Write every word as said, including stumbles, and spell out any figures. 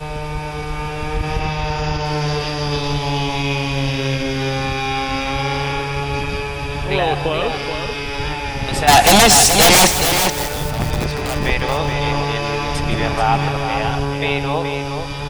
Claro. O sea, él es, él es, es un rapero, él escribe rap, rapea, pero